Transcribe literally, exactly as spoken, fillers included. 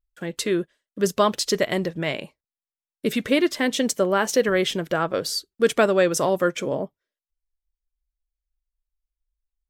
twenty-two, it was bumped to the end of May. If you paid attention to the last iteration of Davos, which by the way was all virtual,